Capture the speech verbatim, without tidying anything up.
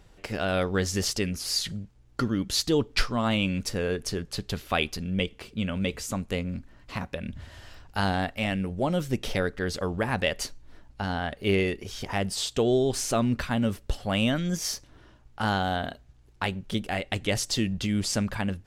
uh, resistance group still trying to, to, to, to fight and make, you know, make something happen. Uh, and one of the characters, a rabbit, uh, it had stole some kind of plans, uh, I, I, I guess to do some kind of